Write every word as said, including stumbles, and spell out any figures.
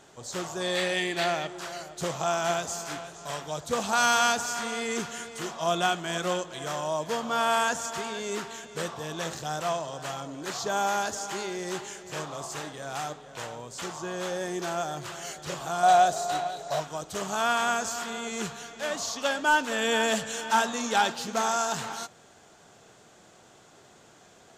واسه زینب تو هستی آقا، تو هستی تو عالم رؤیا و مستی، به دل خرابم نشستی، خلاصه عباس و زینب تو هستی آقا، تو هستی عشق منه علی اکبر.